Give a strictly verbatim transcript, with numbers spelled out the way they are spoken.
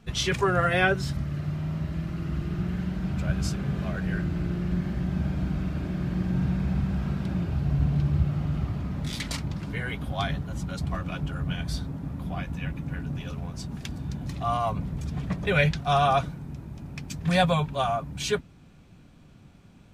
The chipper in our ads. Try this thing a little hard here. Very quiet. That's the best part about Duramax. Quiet there compared to the other ones. Um, anyway, uh, we have a uh, ship.